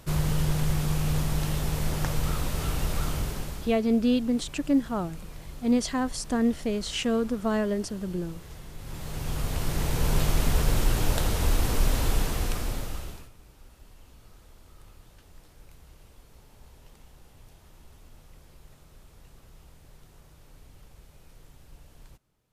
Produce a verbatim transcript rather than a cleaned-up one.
He had indeed been stricken hard, and his half-stunned face showed the violence of the blow.